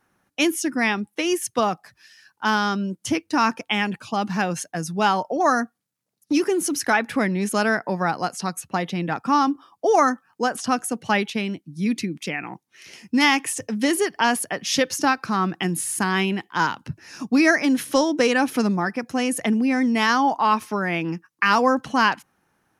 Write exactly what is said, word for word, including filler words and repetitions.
Instagram, Facebook, um, TikTok, and Clubhouse as well. Or you can subscribe to our newsletter over at lets talk supply chain dot com or Let's Talk Supply Chain YouTube channel. Next, visit us at ships dot com and sign up. We are in full beta for the marketplace, and we are now offering our platform